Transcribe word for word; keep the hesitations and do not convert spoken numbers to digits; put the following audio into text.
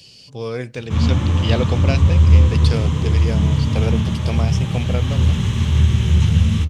por el televisor que ya lo compraste, que de hecho deberíamos tardar un poquito más en comprarlo, ¿no?